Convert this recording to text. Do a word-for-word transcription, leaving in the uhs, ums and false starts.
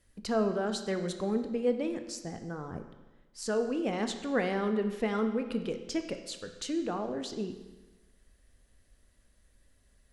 He told us there was going to be a dance that night, so we asked around and found we could get tickets for two dollars each.